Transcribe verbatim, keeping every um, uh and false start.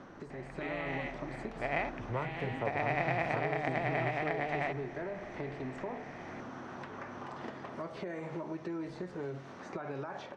Maak den Okay, what we do is just uh, slide the latch.